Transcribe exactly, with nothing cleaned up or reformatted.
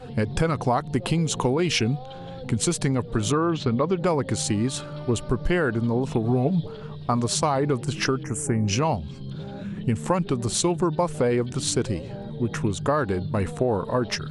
At ten o'clock, the king's collation, consisting of preserves and other delicacies, was prepared in the little room on the side of the Church of Saint Jean, in front of the silver buffet of the city, which was guarded by four archers.